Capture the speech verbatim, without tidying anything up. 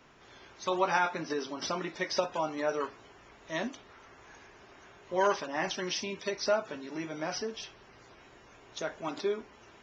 So what happens is when somebody picks up on the other end, or if an answering machine picks up and you leave a message, check one, two,